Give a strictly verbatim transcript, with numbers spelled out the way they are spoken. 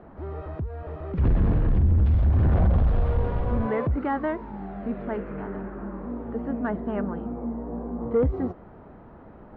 We live together, we play together. This is my family. This is